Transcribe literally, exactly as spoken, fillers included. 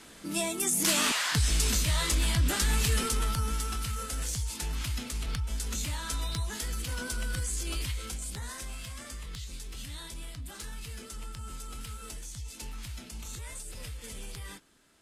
мне не зря. Я не боюсь, я улыбнусь и знаешь, я не боюсь, если ты рядом.